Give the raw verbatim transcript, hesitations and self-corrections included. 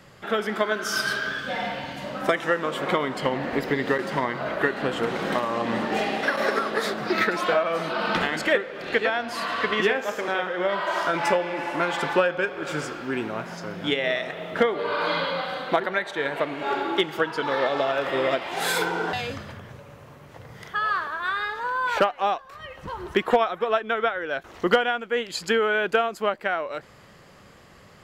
Closing comments? Thank you very much for coming, Tom. It's been a great time, great pleasure. Um, Chris, um, it was good. Good yeah. bands, good music. Yes, I think we played very well. And Tom managed to play a bit, which is really nice. So, yeah. yeah, cool. Might come next year if I'm in Frinton or alive or like. Hi. Shut up. Be quiet. I've got like no battery left. We're going down the beach to do a dance workout.